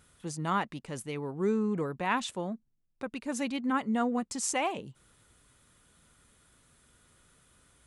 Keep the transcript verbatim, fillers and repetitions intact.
It was not because they were rude or bashful, but because I did not know what to say.